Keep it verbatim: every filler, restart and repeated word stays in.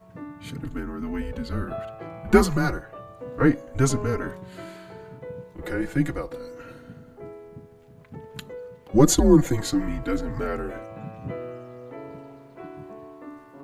should have been or the way you deserved. It doesn't matter, right? It doesn't matter. Okay, think about that. What someone thinks of me doesn't matter